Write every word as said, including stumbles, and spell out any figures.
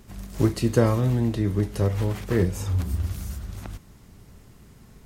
Wyt ti dal yn mynd i fwyta'r holl beth?